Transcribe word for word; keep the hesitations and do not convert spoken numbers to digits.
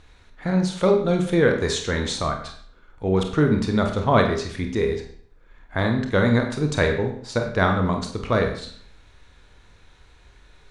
Hans felt no fear at this strange sight, or was prudent enough to hide it if he did, and, going up to the table, sat down amongst the players.